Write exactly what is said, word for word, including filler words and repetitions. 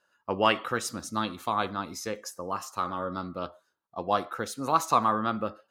a White Christmas, ninety-five, ninety-six, the last time I remember a White Christmas. The last time I remember